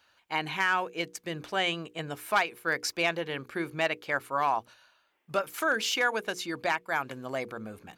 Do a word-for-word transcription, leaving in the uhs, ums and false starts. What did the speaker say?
and how it's been playing in the fight for expanded and improved Medicare for all. But first, share with us your background in the labor movement.